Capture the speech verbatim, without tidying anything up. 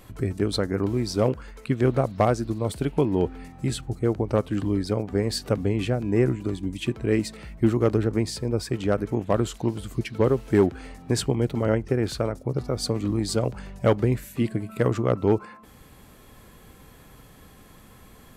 Perdeu o zagueiro Luizão, que veio da base do nosso tricolor. Isso porque o contrato de Luizão vence também em janeiro de dois mil e vinte e três e o jogador já vem sendo assediado por vários clubes do futebol europeu. Nesse momento, o maior interessado na contratação de Luizão é o Benfica, que quer o jogador